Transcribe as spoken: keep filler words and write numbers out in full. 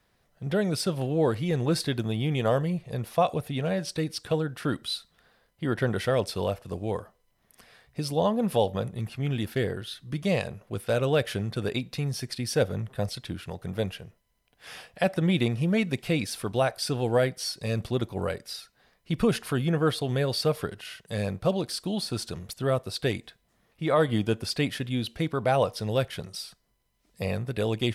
And during the Civil War, he enlisted in the Union Army and fought with the United States Colored Troops. He returned to Charlottesville after the war. His long involvement in community affairs began with that election to the eighteen sixty-seven Constitutional Convention. At the meeting, he made the case for black civil rights and political rights. He pushed for universal male suffrage and public school systems throughout the state. He argued that the state should use paper ballots in elections, and the delegation